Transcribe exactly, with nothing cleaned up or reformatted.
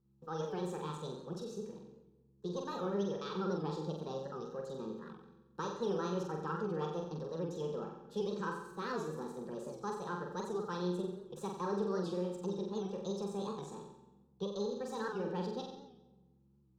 All your friends start asking, what's your secret? Begin by ordering your at-home impression kit today for only fourteen ninety-five. Bite Clear Liners are doctor-directed and delivered to your door. Treatment costs thousands less than braces, plus they offer flexible financing, accept eligible insurance, and you can pay with your H S A F S A. Get eighty percent off your impression kit